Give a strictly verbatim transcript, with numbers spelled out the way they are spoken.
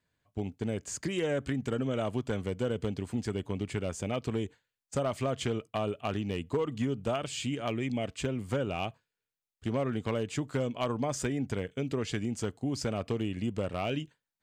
punct net scrie, printre numele avute în vedere pentru funcția de conducere a Senatului s-ar afla cel al Alinei Gorghiu, dar și al lui Marcel Vela. Primarul Nicolae Ciucă ar urma să intre într-o ședință cu senatorii liberali